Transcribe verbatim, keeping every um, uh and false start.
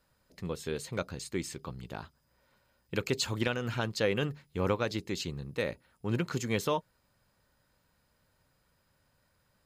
같은 것을 생각할 수도 있을 겁니다. 이렇게 적이라는 한자에는 여러 가지 뜻이 있는데 오늘은 그 중에서